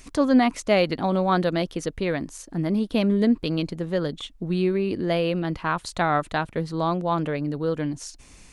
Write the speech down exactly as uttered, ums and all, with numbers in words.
till the next day did Onawandah make his appearance, and then he came limping into the village, weary, lame, and half-starved after his long wandering in the wilderness.